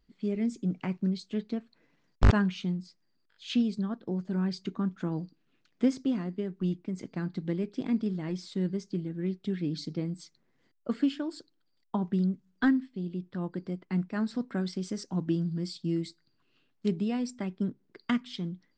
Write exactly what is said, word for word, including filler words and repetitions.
interference in administrative functions she is not authorized to control. This behavior weakens accountability and delays service delivery to residents. Officials are being unfairly targeted and council processes are being misused. The D A is taking action